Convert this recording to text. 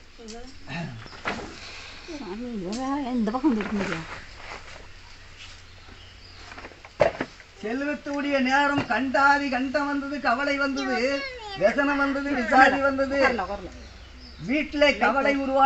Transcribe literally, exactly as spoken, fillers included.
എന്താ കൊണ്ടിരിക്കുന്നത് செல்வத்துடைய நேரம் கண்டாதி கண்டம் வந்தது, கவலை வந்தது, व्यसனம் வந்தது, விசாரி வந்தது, வீட்டிலே கவலை உருவா